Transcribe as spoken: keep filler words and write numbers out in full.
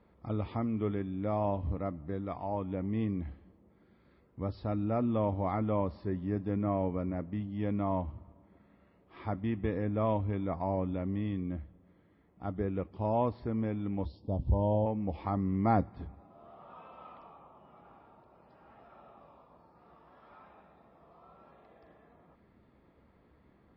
الحمد لله رب العالمين وصلى الله على سيدنا ونبينا حبيب اله العالمين ابي القاسم المصطفى محمد.